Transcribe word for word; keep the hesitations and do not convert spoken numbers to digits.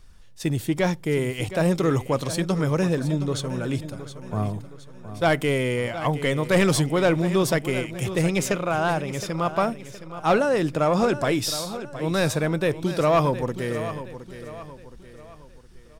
significa que significa estás dentro de los cuatrocientos mejores del mundo según la lista. Wow. O sea que, aunque no estés en los cincuenta del mundo, o sea que, que estés en ese radar, en ese mapa, habla del trabajo del país, no necesariamente de tu trabajo, porque